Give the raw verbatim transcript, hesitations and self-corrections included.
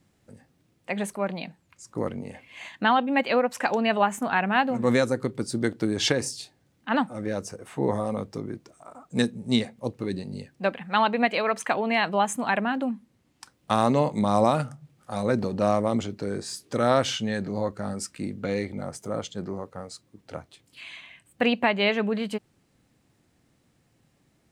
Takže skôr nie. Skôr nie. Mala by mať Európska únia vlastnú armádu? Lebo viac ako päť subjektov je šesť. Áno. A viacej. Fú, áno, to by... Nie, nie, odpovede nie. Dobre. Mala by mať Európska únia vlastnú armádu? Áno, mala, ale dodávam, že to je strašne dlhokánsky beh na strašne dlhokánsku trať. V prípade, že budete